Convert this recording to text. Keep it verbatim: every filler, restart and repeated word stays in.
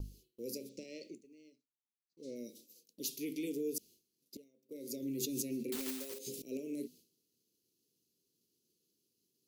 हो सकता है इतने स्ट्रिक्टली रूल्स कि आपको एग्जामिनेशन सेंटर के अंदर अलाउ न